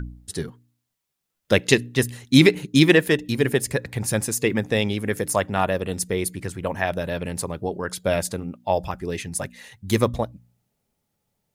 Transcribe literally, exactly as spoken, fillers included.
do. Like just, just even even if it even if it's a consensus statement thing, even if it's like not evidence based because we don't have that evidence on like what works best in all populations, like give a plan.